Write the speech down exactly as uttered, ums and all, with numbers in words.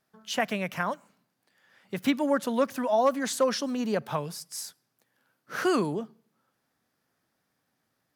checking account, if people were to look through all of your social media posts, who